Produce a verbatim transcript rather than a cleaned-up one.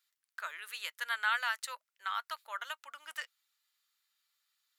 கழுவி எத்தனை நாள் ஆச்சோ நாத்தம் கொடல புடுங்குது.